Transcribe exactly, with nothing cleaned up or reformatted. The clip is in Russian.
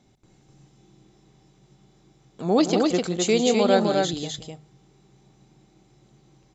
мультик приключения муравьишки.